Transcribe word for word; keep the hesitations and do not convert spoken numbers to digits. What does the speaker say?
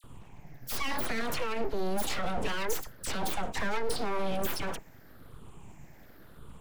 Self-monitoring bees have advanced types of pollen carrying structures.